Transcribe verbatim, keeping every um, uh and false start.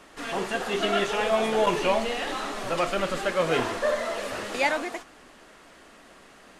Koncepcje się mieszają i łączą. Zobaczymy, co z tego wyjdzie. Ja robię tak